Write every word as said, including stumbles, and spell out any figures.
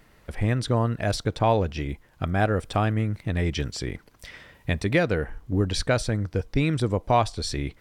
of hands-on eschatology, a matter of timing and agency. And together, we're discussing the themes of apostasy